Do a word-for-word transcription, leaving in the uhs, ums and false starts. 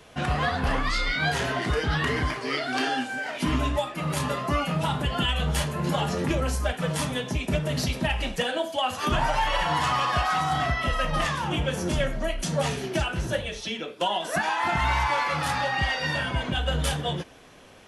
Walking in the room, popping out of lip gloss. Your respect between your teeth, good thing she's packing dental floss. Even scared Rick Ross got me saying she the boss. Down another level.